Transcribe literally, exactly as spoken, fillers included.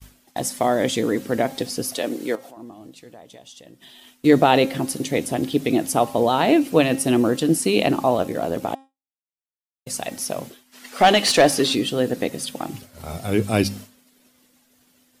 as far as your reproductive system, your hormones, your digestion. Your body concentrates on keeping itself alive when it's an emergency, and all of your other body sides. So chronic stress is usually the biggest one. Uh, I, I